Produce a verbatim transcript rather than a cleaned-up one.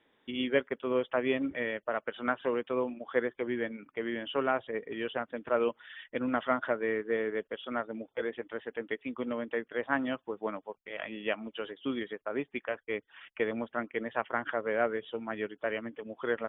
y ver que todo está bien eh, para personas, sobre todo mujeres que viven que viven solas. Eh, ellos se han centrado en una franja de, de, de personas, de mujeres entre setenta y cinco y noventa y tres años, pues bueno, porque hay ya muchos estudios y estadísticas que, que demuestran que en esa franja de edades son mayoritariamente mujeres las